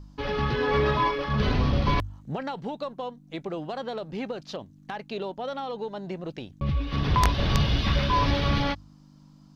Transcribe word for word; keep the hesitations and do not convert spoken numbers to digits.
మొన్న భూకంపం, ఇప్పుడు వరదల భీభత్సం. టర్కీలో పద్నాలుగు మంది మృతి.